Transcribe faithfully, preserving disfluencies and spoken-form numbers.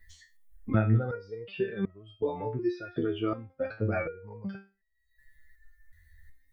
ممنونم از اینکه امروز با ما بودی سفیرا جان. وقت برنامه ما